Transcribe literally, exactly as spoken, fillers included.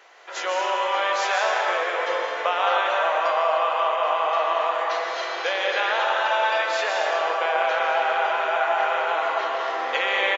Joy shall fill my heart, then I shall bow.